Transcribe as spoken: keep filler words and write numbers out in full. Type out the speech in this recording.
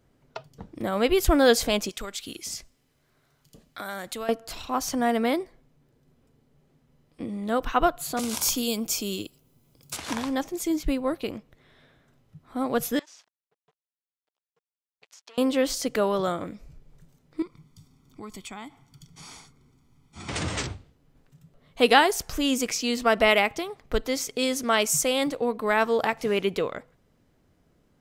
No, maybe it's one of those fancy torch keys. Uh, do I toss an item in? Nope. How about some T N T? No, nothing seems to be working. Huh, what's this? It's dangerous to go alone. Hm. Worth a try. Hey guys, please excuse my bad acting, but this is my sand or gravel activated door.